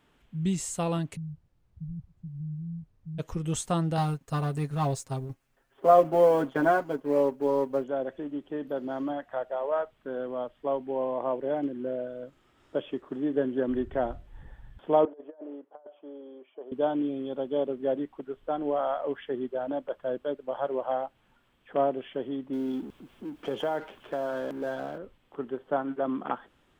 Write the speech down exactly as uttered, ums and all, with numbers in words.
بیست ساڵان لە کوردستاندا تا ڕادێک ڕاوەستا بوو. سڵاو بۆ جەنابەتەوە بۆ بەژارەکەی دیکەی بەرنامە کاکاوات و سڵاو بۆ هاوڕێیان لە بەشی کوردی دەنجی ئەمریکا. سڵاو لەجانی پاشی شەهیدانی ڕێگای ڕزگاری کوردستان و ئەو شەهیدانە بە تایبەت بە هەروەها چوار شەهیدی پێشاک کە لە کوردستان لەم